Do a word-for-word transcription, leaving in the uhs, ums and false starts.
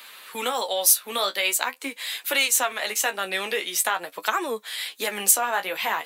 hundrede års, hundrede dages-agtig, fordi som Alexander nævnte i starten af programmet, jamen så var det jo her